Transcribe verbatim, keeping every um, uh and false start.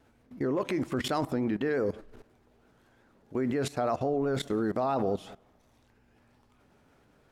you're looking for something to do. We just had a whole list of revivals.